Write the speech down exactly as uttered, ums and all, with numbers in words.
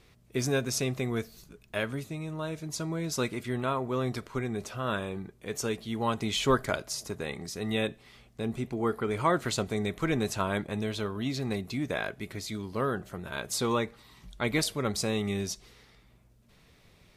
isn't that the same thing with everything in life in some ways? Like, if you're not willing to put in the time, it's like you want these shortcuts to things, and yet then people work really hard for something, they put in the time, and there's a reason they do that, because you learn from that. So, like, I guess what I'm saying is,